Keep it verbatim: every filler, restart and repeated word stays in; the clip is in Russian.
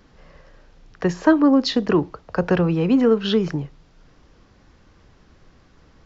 ты самый лучший друг которого я видела в жизни